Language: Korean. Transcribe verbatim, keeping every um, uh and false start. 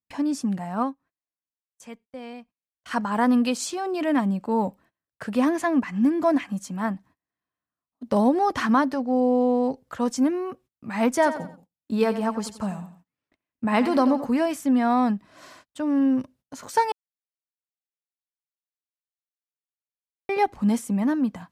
편이신가요? 제때 다 말하는 게 쉬운 일은 아니고 그게 항상 맞는 건 아니지만 너무 담아두고 그러지는 말자고 이야기하고 싶어요. 말도 너무 고여있으면 좀 속상해 살려 보냈으면 합니다.